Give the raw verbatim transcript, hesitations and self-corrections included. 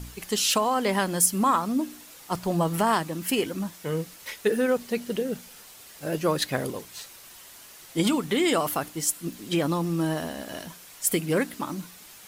tyckte Charlie, hennes man, att hon var värd en film. Mm. Hur upptäckte du uh, Joyce Carol Oates? Det gjorde ju jag faktiskt genom uh, Stig Björkman.